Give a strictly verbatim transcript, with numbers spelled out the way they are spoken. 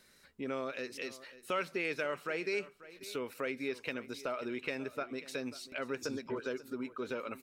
You know, it's, it's Thursday is our Friday, so Friday is kind of the start of the weekend, if that makes sense. Everything that goes out for the week goes out on a